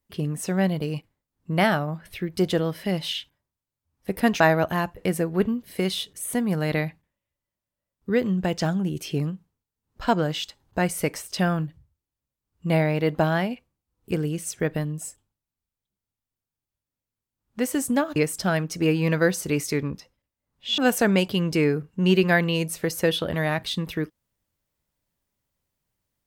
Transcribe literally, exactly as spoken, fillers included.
King Serenity, now through Digital Fish. The Country Viral app is a wooden fish simulator. Written by Zhang Liting. Published by Sixth Tone. Narrated by Elise Ribbons. This is not the time to be a university student. Some of us are making do, meeting our needs for social interaction through